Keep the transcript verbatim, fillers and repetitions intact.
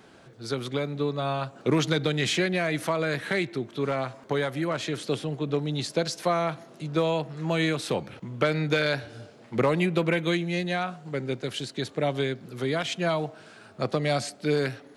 Ze względu na różne doniesienia i falę hejtu, która pojawiła się w stosunku do ministerstwa i do mojej osoby. Będę bronił dobrego imienia, będę te wszystkie sprawy wyjaśniał, natomiast